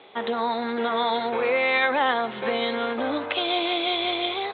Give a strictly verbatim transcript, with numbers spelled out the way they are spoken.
I don't know where I've been looking.